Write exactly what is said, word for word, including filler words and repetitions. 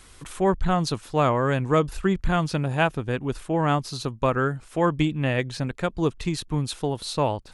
four pounds of flour and rub three pounds and a half of it with four ounces of butter, four beaten eggs, and a couple of teaspoons full of salt.